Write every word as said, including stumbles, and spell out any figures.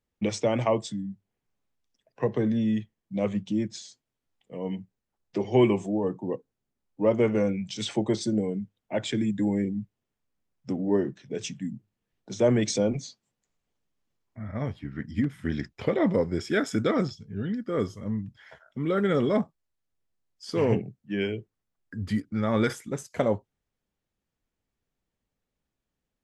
understand how to properly navigate um, the whole of work rather than just focusing on actually doing the work that you do. Does that make sense? Oh, you've you've really thought about this. Yes, it does. It really does. I'm I'm learning a lot. So yeah. Do you, now let's let's kind of